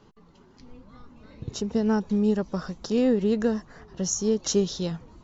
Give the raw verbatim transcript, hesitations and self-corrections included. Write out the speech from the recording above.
чемпионат мира по хоккею рига россия чехия